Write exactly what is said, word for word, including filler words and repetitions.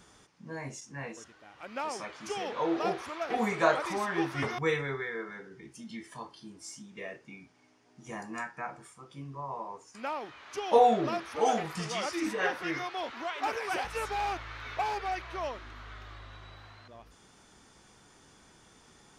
Nice, nice. And now, just like he said. Oh, oh, oh, he got cornered. Wait, wait, wait, wait, wait, wait, wait. Did you fucking see that, dude? He got knocked out the fucking balls. No. Oh, oh, did you see that, dude? Oh my god.